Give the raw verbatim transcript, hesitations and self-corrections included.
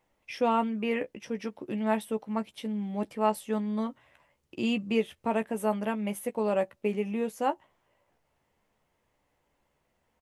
Şu an bir çocuk üniversite okumak için motivasyonunu iyi bir para kazandıran meslek olarak belirliyorsa